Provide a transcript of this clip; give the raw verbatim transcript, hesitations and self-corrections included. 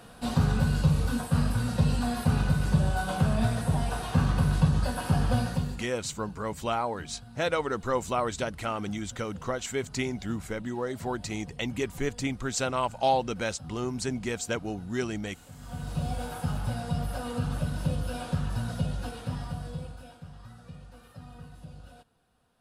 Gifts from ProFlowers. Head over to pro flowers dot com and use code crush fifteen through February fourteenth and get fifteen percent off all the best blooms and gifts that will really make.